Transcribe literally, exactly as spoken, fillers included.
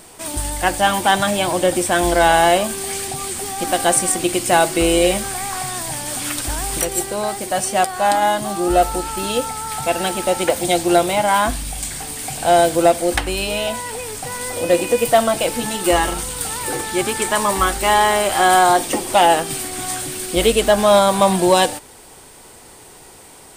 kacang tanah yang udah disangrai, kita kasih sedikit cabai. Udah gitu kita siapkan gula putih karena kita tidak punya gula merah. Uh, gula putih. Udah gitu kita pakai vinegar. Jadi kita memakai uh, cuka. Jadi kita membuat